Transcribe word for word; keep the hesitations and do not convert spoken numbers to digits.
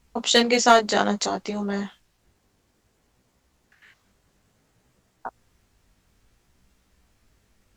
Option के साथ जाना चाहती हूँ मैं।